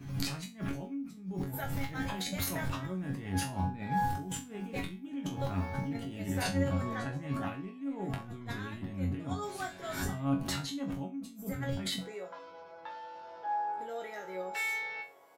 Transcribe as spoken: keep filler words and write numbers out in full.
자신의 범진보 팔십서 발언에 대해서 네. 보수에게 의미를 줬다 이렇게 얘기를 했습니다. 자신의 갈릴레오 감독이 얘기를 했는데요. 어, 자신의 범진보 팔십서